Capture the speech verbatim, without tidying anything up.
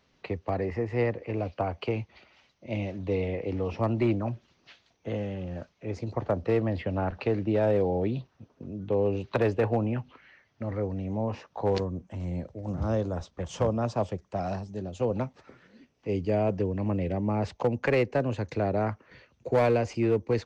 que parece ser el ataque eh, del oso andino. Eh, es importante mencionar que el día de hoy, dos, tres de junio, nos reunimos con eh, una de las personas afectadas de la zona. Ella de una manera más concreta nos aclara cuál ha sido pues